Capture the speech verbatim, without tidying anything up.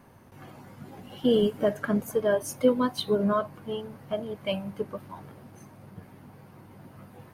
He that considers too much will not bring anything to performance.